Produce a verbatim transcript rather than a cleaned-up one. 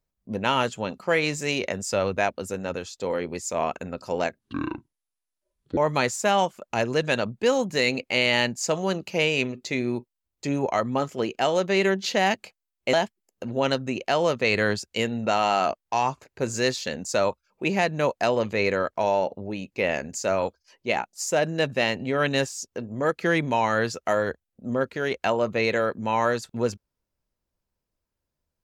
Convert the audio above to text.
Minaj went crazy, and so that was another story we saw in The Collective. Or myself, I live in a building, and someone came to do our monthly elevator check and left one of the elevators in the off position. So we had no elevator all weekend. So yeah, sudden event, Uranus, Mercury, Mars, our Mercury elevator, Mars was